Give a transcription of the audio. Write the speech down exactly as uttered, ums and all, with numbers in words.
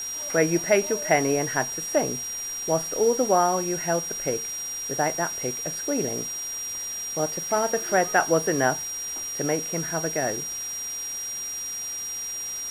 where you paid your penny and had to sing, whilst all the while you held the pig, without that pig a-squealing. Well, to Father Fred that was enough to make him have a go.